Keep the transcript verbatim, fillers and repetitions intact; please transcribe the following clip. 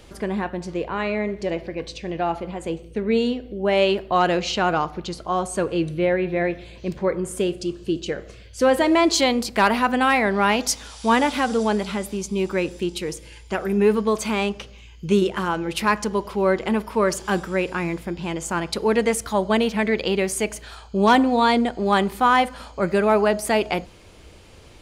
What's going to happen to the iron? Did I forget to turn it off? It has a three-way auto shut-off, which is also a very, very important safety feature. So as I mentioned, got to have an iron, right? Why not have the one that has these new great features? That removable tank, the um, retractable cord, and of course, a great iron from Panasonic. To order this, call one eight hundred, eight oh six, one one one five or go to our website at